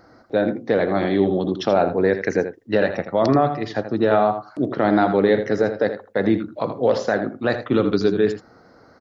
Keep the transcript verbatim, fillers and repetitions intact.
tényleg nagyon jó módú családból érkezett gyerekek vannak, és hát ugye a Ukrajnából érkezettek pedig az ország legkülönbözőbb részt